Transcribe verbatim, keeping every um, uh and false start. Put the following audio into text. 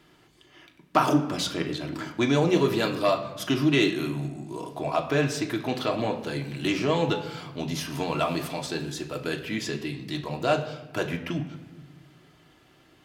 Par où passeraient les Allemands? Oui, mais on y reviendra. Ce que je voulais euh, qu'on rappelle, c'est que contrairement à une légende, on dit souvent l'armée française ne s'est pas battue, ça a été une débandade. Pas du tout.